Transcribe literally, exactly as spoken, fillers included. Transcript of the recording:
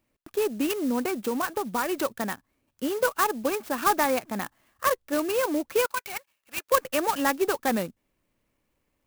ᱠᱤ ᱫᱤᱱ ᱱᱚᱰᱮ ᱡᱚᱢᱟᱜ ᱫᱚ ᱵᱟᱹᱲᱤᱡᱚᱜ ᱠᱟᱱᱟ ᱾ ᱤᱧ ᱫᱚ ᱟᱨ ᱵᱟᱹᱧ ᱥᱟᱦᱟᱣ ᱫᱟᱲᱮᱭᱟᱜ ᱠᱟᱱᱟ ᱟᱨ ᱠᱟᱹᱢᱤᱭᱟᱹ ᱢᱩᱠᱷᱤᱭᱟᱹ ᱠᱚ ᱴᱷᱮᱱ ᱨᱤᱯᱳᱨᱴ ᱮᱢᱚᱜ ᱞᱟᱹᱜᱤᱫᱚᱜ ᱠᱟᱹᱱᱟᱹᱧ ᱾